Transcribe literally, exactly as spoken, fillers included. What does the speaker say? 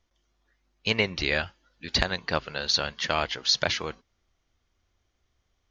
In India, lieutenant governors are in charge of special administrative functions.